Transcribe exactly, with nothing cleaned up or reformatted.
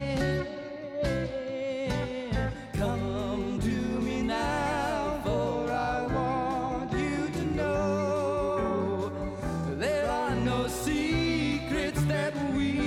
Come to me now, for I want you to know there are no secrets that we